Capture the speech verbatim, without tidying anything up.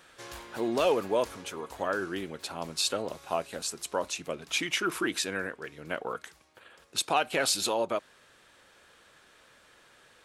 Hello and welcome to Required Reading with Tom and Stella, a podcast that's brought to you by the Two True Freaks Internet Radio Network. This podcast is all about